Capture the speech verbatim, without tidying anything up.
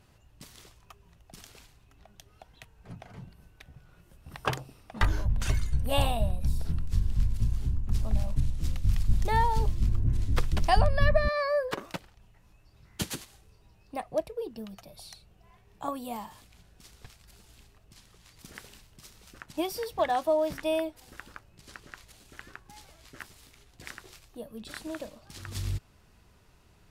Yes. Oh no. No. Hello, neighbor. Now, what do we do with this? Oh yeah. This is what I've always did. Yeah, we just need to